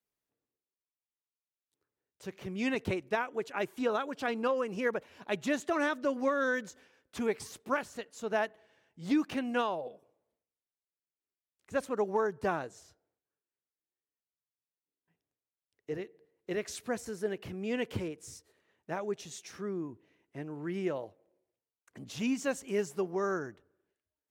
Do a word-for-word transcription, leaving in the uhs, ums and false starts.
to communicate that which I feel, that which I know in here, but I just don't have the words to express it so that you can know. Because that's what a word does. It, it, it expresses and it communicates that which is true and real. And Jesus is the Word.